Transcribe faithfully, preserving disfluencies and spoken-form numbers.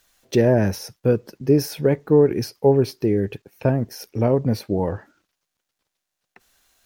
Jazz, but this record is oversteered, thanks Loudness War.